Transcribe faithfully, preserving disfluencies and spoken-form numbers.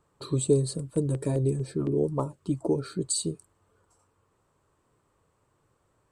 出现省份的概念是罗马帝国时期。